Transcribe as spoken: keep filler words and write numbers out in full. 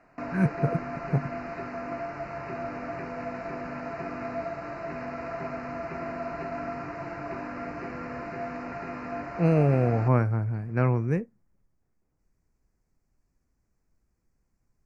おー、はいはいはい。なるほどね。